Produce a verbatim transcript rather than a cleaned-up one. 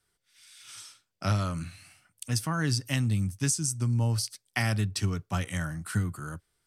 Um, as far as endings, this is the most added to it by Aaron Kruger.